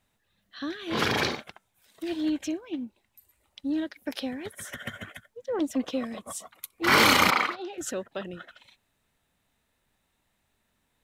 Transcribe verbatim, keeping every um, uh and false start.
Hi. What are you doing? You looking for carrots? You're doing some carrots. You're so funny.